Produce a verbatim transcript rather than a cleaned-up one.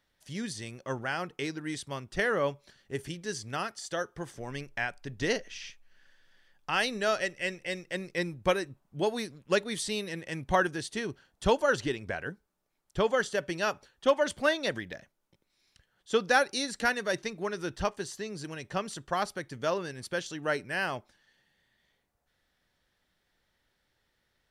fusing around Elehuris Montero if he does not start performing at the dish. I know, and and and and and but it, what we like we've seen in, in part of this too, Tovar's getting better. Tovar's stepping up. Tovar's playing every day. So that is kind of, I think, one of the toughest things when it comes to prospect development, especially right now.